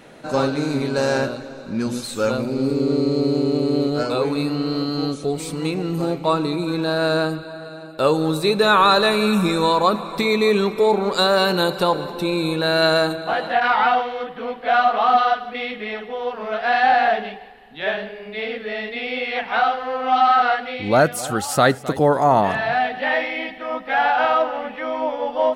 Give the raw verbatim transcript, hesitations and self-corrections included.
قليلا نصفه أو انقص منه قليلا أو زد عليه ورتل القرآن ترتيلا ودعوتك ربي بقرآنك جنبني حراني. Let's recite the Quran.